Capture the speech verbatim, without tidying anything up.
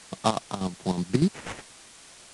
A à un point B,